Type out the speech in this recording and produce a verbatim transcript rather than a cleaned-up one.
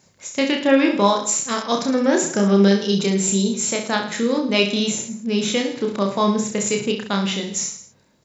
Statutory boards are autonomous government agencies set up through legislation to perform specific functions